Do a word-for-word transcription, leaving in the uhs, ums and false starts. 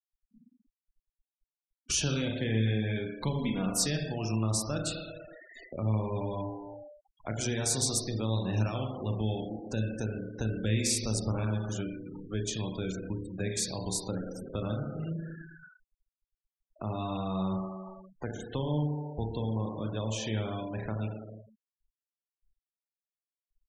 všelijaké kombinácie môžu nastať. Takže ja som sa s tým veľa nehral, lebo ten, ten, ten base, tá zbraň, akože väčšinou to je buď dex alebo strength zbraň. A takže to, potom ďalšia mechanika,